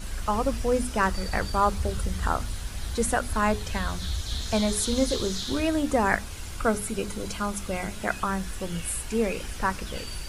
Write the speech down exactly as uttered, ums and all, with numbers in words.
All the boys gathered at Rob Bolton's house, just outside town, and as soon as it was really dark, proceeded to the town square, their arms full of mysterious packages.